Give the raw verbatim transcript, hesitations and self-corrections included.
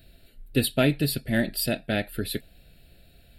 Despite this apparent setback for security,